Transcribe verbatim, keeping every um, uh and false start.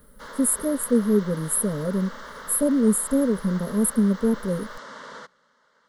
He scarcely heard what he said, and suddenly startled him by asking abruptly,